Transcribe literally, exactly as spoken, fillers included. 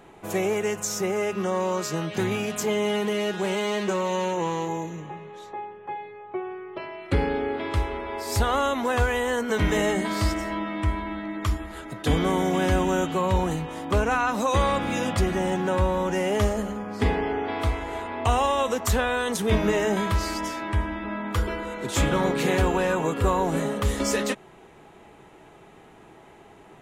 Faded signals and three tinted windows. Somewhere in the mist, I don't know where we're going, but I hope you didn't notice all the turns we missed. But you don't care where we're going. Said you